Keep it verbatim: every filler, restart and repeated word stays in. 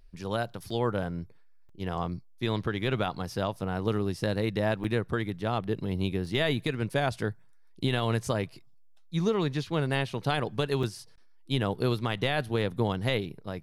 Gillette to Florida, and, you know, I'm feeling pretty good about myself. And I literally said, hey, Dad, we did a pretty good job, didn't we? And he goes, yeah, you could have been faster. You know, and it's like, you literally just win a national title. But it was, you know, it was my dad's way of going, hey, like,